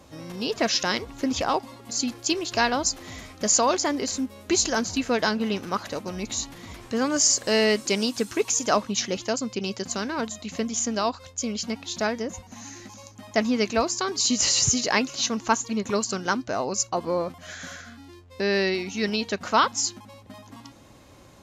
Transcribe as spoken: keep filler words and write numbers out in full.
Netherstein, finde ich auch. Sieht ziemlich geil aus. Der Soul Sand ist ein bisschen ans Default angelehnt, macht aber nichts. Besonders äh, der Nether Brick sieht auch nicht schlecht aus und die Nether Zäune, also die finde ich sind auch ziemlich nett gestaltet. Dann hier der Glowstone, sieht, sieht eigentlich schon fast wie eine Glowstone Lampe aus, aber äh, hier Nether Quarz.